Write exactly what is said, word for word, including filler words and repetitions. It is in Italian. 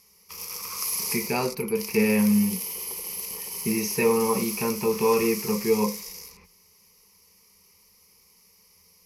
più che altro perché mh, esistevano i cantautori proprio